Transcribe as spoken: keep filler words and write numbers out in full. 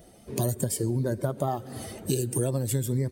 para esta segunda etapa del programa Naciones Unidas.